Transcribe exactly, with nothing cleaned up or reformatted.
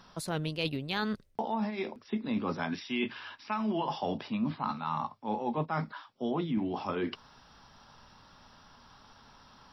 上面嘅原因。我喺悉尼嗰陣時生活好平凡啊，我我覺得我要去。